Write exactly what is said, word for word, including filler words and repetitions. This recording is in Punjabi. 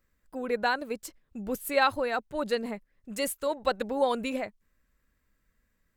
ਕੂੜੇਦਾਨ ਵਿੱਚ ਬੁਸਿਆ ਹੋਇਆ ਭੋਜਨ ਹੈ ਜਿਸ ਤੋਂ ਬਦਬੂ ਆਉਂਦੀ ਹੈ।